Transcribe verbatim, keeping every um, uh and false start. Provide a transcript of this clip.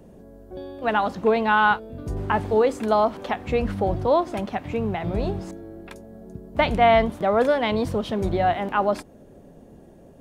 When I was growing up, I've always loved capturing photos and capturing memories. Back then, there wasn't any social media and I was